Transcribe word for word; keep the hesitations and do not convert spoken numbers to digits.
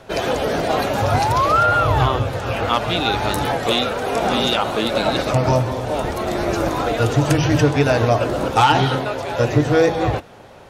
आप ही嚟份佢佢入去定啲。超哥，的吹吹需求给来了，哎，的吹吹。